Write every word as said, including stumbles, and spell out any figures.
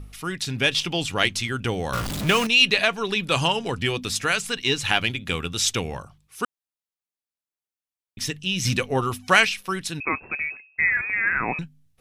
Fruits and vegetables right to your door. No need to ever leave the home or deal with the stress that is having to go to the store. Fruit makes it easy to order fresh fruits and